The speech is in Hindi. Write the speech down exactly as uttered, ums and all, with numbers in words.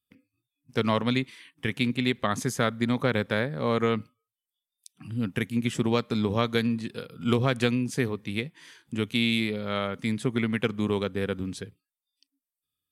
तो नॉर्मली ट्रेकिंग के लिए पाँच से सात दिनों का रहता है और ट्रेकिंग की शुरुआत लोहागंज लोहाजंग से होती है, जो कि तीन सौ किलोमीटर दूर होगा देहरादून से।